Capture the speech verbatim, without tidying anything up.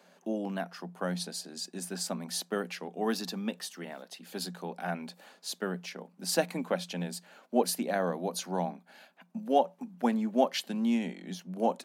all natural processes? Is there something spiritual, or is it a mixed reality, physical and spiritual? The second question is, what's the error? What's wrong? What, when you watch the news, what